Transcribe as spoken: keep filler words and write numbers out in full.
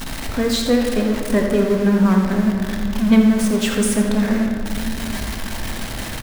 pledged their faith that they would not harm her, and a message was sent to her.